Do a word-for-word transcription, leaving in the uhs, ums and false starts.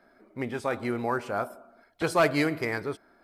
I mean, just like you and Morris Sheth, just like you in Kansas.